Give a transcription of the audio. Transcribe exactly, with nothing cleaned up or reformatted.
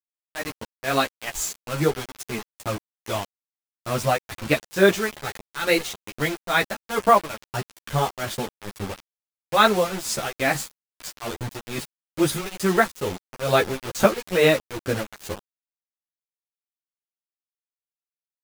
They're like, yes, one of your boobs is totally gone. I was like, I can get surgery, I can manage, the ringside, that's no problem. I can't wrestle until the plan was, I guess, how it continues, was for me to wrestle. They're like, when you're totally clear, you're going to wrestle.